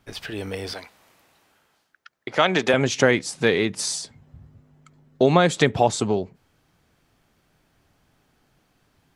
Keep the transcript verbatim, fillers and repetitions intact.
It's pretty amazing. It kind of demonstrates that it's almost impossible